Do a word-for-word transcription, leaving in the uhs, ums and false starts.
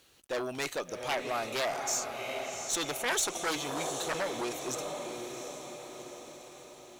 that will make up the pipeline gas. So the first equation we can come up with is